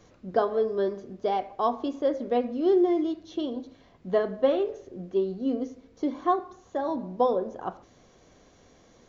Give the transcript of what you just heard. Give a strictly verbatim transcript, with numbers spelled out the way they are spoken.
government debt officers regularly change the banks they use to help sell bonds after